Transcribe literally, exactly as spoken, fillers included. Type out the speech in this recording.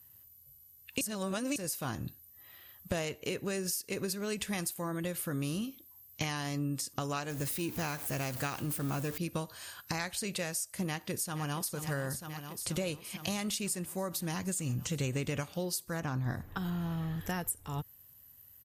It was fun, but it was, it was really transformative for me. And a lot of the feedback that I've gotten from other people, I actually just connected someone else with her today. And she's in Forbes magazine today. They did a whole spread on her. Oh, that's awesome.